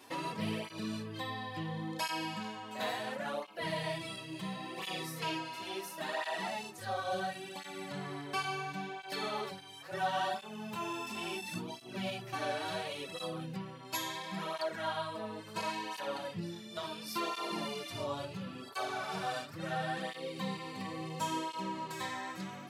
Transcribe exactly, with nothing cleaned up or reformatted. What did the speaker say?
แต่เราเป็นนิสิตที่แสนจนทุกครั้งที่ทุกข์ไม่เคยบ่นเพราะเราคนจนต้องสู้ทนกว่าใคร